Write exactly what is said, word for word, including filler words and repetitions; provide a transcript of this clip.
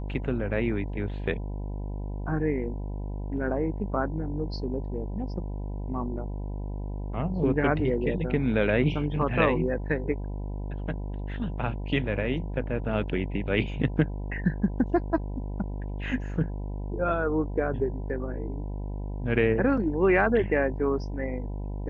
की तो लड़ाई हुई थी उससे। अरे लड़ाई हुई थी, बाद में हम लोग सुलझ गए थे ना सब मामला, हाँ वो तो सुलझा दिया ठीक है, गया था, लेकिन लड़ाई समझौता हो लड़ाई गया था एक। आपकी लड़ाई खतरनाक हुई थी भाई। यार वो क्या दिन थे भाई। अरे अरे वो याद है क्या जो उसने